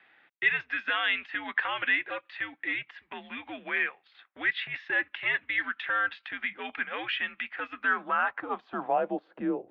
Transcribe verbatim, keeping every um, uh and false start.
It is designed to accommodate up to eight beluga whales, which he said can't be returned to the open ocean because of their lack of survival skills.